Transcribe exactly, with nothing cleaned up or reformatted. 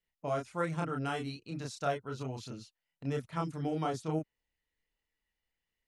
by three hundred eighty interstate resources, and they've come from almost all